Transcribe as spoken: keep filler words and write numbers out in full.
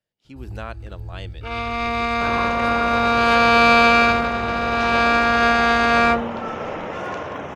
he was not in alignment.